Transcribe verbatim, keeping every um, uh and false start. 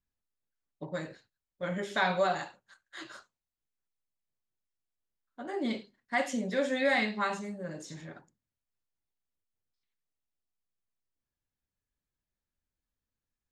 不会的，我是反过来。啊，那你还挺就是愿意花心思的，其实。